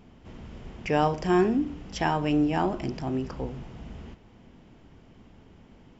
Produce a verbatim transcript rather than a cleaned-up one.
Joel Tan Chay Weng Yew and Tommy Koh